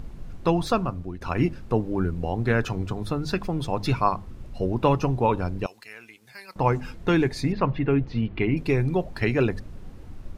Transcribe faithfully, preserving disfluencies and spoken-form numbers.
到新聞媒體到互聯網嘅重重信息封鎖之下，好多中國人，尤其係年輕一代，對歷史甚至對自己嘅屋企嘅歷